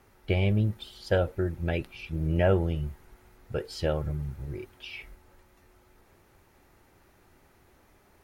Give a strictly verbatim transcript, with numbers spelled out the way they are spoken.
Damage suffered makes you knowing, but seldom rich.